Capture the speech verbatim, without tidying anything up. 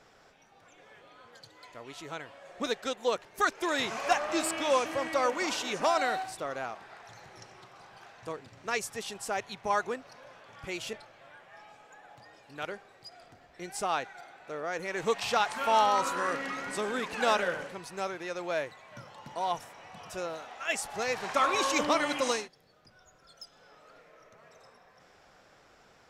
Darwishi Hunter with a good look for three. That is good from Darwishi Hunter. Start out. Thornton, nice dish inside. Ibarguen, patient. Nutter, inside. The right-handed hook shot falls for Zariq Nutter. Comes Nutter the other way. Off to nice play from Darwishi Hunter with the lead.